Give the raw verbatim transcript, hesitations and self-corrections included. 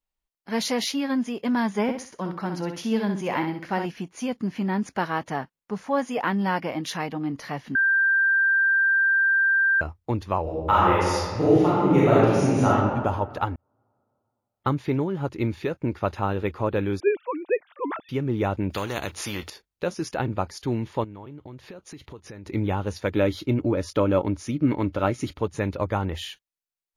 Recherchieren Sie immer selbst und konsultieren Sie einen qualifizierten Finanzberater, bevor Sie Anlageentscheidungen treffen. Und wow. Alex, wo fangen wir bei diesen Zahlen überhaupt an? Amphenol hat im vierten Quartal Rekorderlöse von sechs Komma vier Milliarden Dollar erzielt. Das ist ein Wachstum von neunundvierzig Prozent im Jahresvergleich in U S-Dollar und siebenunddreißig Prozent organisch.